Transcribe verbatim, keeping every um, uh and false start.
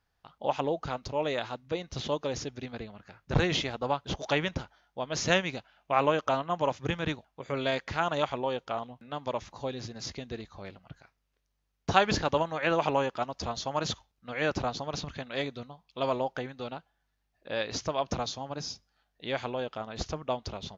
waxa lagu controlaya hadba inta soo galaysa primary marka the ratio hadaba isku qaybinta waa masaamiga waxa loo yaqaan number of primary wuxuu leekaanaya waxa loo yaqaan number of coils in a secondary coil marka types hadaba noocyada waxa loo yaqaan transformers noocyada transformers markaynu eegi doono laba loo qaybin doona step up transformers iyo waxa loo yaqaan step down transformers